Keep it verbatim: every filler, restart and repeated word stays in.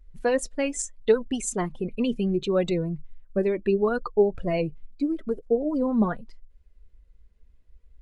In the first place, don't be slack in anything that you are doing, whether it be work or play. Do it with all your might.